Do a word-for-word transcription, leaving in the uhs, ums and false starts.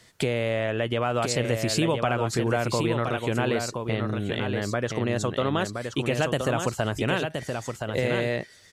que le ha llevado a ser decisivo para configurar gobiernos regionales en, en, en varias comunidades autónomas y que es la tercera fuerza nacional. Eh,